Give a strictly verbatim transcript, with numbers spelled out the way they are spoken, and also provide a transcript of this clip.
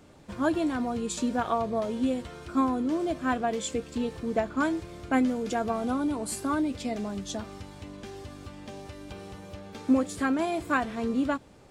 های نمایشی و آوایی کانون پرورش فکری کودکان و نوجوانان استان کرمانشاه. مجتمع فرهنگی و